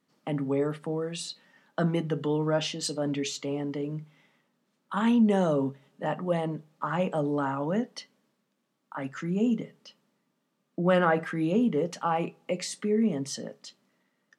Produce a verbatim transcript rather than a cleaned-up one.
and wherefores amid the bulrushes of understanding, I know that when I allow it, I create it. When I create it, I experience it.